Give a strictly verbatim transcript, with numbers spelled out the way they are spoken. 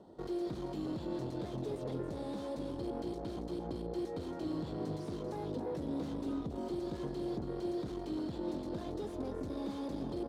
Like it's magnetic.